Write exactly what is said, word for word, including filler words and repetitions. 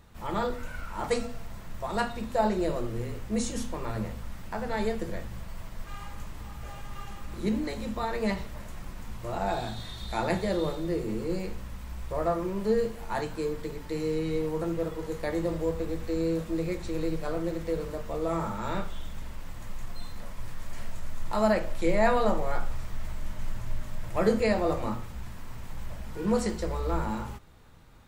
ஆனால் அதை பல பிக்காலிங்க வந்து மிஸ்யூஸ் பண்ணாங்க. அதை நான் ஏற்றுக்கிறேன். இன்னைக்கு பாருங்க, இப்போ கலைஞர் வந்து தொடர்ந்து அறிக்கை விட்டுக்கிட்டு உடன்பிறப்புக்கு கடிதம் போட்டுக்கிட்டு நிகழ்ச்சிகளில் கலந்துக்கிட்டு இருந்தப்பெல்லாம் அவரை கேவலமா படுகேவலமா விமர்சிச்சவெல்லாம்